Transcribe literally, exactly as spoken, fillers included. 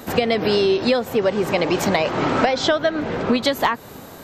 It's gonna be, you'll see what he's gonna be tonight. But show them, we just act